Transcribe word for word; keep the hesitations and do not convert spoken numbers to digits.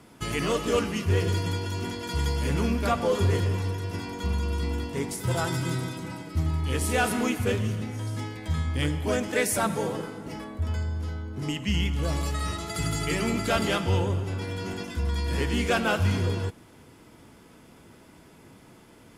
Que no te olvidé, que nunca podré. Te extraño, que seas muy feliz, que encuentres amor, mi vida, que nunca mi amor te digan adiós.